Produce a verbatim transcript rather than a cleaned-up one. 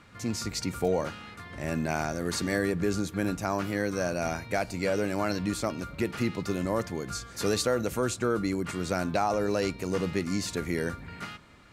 nineteen sixty-four, and uh, there were some area businessmen in town here that uh, got together and they wanted to do something to get people to the Northwoods. So they started the first derby, which was on Dollar Lake, a little bit east of here.